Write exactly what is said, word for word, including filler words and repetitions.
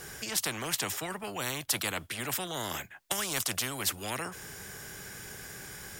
The easiest and most affordable way to get a beautiful lawn. All you have to do is water,